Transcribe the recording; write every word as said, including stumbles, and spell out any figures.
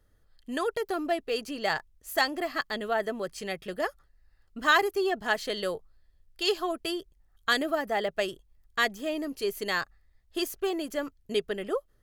నూట తొంభై పేజీల సంగ్రహ అనువాదం వచ్చినట్లుగా, భారతీయ భాషల్లో కీహొవ్టి అనువాదాలపై అధ్యయనం చేసిన హిస్పెనిజిమ్ నిపుణులు